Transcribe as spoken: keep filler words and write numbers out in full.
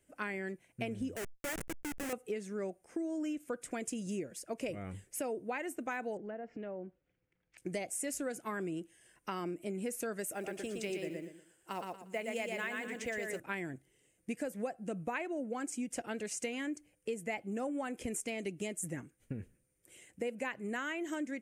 iron, and mm. he oppressed the people of Israel cruelly for twenty years. Okay, wow. So why does the Bible let us know that Sisera's army, um, in his service under, under King, King David, David uh, uh, that, that he had nine hundred chariots of iron? Because what the Bible wants you to understand is that no one can stand against them. Hmm. They've got nine hundred